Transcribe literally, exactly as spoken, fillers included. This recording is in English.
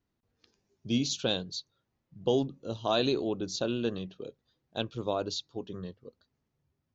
These strands build a highly ordered cellular network and provide a supporting network.